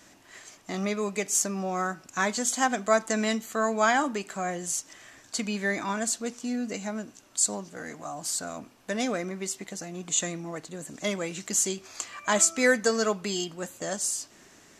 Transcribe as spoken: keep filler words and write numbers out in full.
And maybe we'll get some more. I just haven't brought them in for a while because, to be very honest with you, they haven't sold very well. So, but anyway, maybe it's because I need to show you more what to do with them. Anyway, as you can see, I speared the little bead with this.